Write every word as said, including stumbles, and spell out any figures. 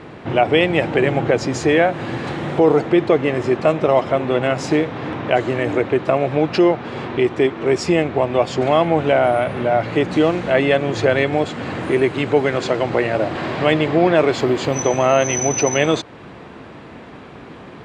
Las venias, esperemos que así sea, por respeto a quienes están trabajando en ACE, a quienes respetamos mucho. Este, recién cuando asumamos la, la gestión, ahí anunciaremos el equipo que nos acompañará. No hay ninguna resolución tomada, ni mucho menos.